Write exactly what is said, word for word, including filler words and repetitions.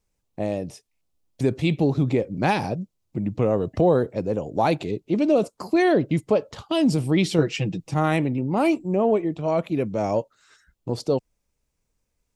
And the people who get mad when you put out a report and they don't like it, even though it's clear you've put tons of research into time and you might know what you're talking about, they'll still